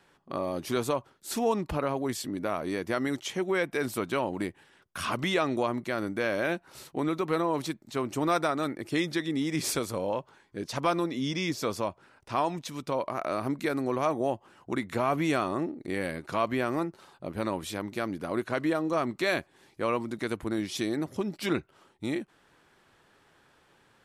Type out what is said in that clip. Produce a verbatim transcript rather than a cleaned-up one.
어, 줄여서 수온파를 하고 있습니다. 예, 대한민국 최고의 댄서죠. 우리 가비 양과 함께 하는데 오늘도 변함없이 좀 조나단은 개인적인 일이 있어서 예, 잡아놓은 일이 있어서 다음 주부터 하, 함께 하는 걸로 하고 우리 가비 양, 예, 가비 양은 변함없이 함께 합니다. 우리 가비 양과 함께 여러분들께서 보내주신 혼줄, 예?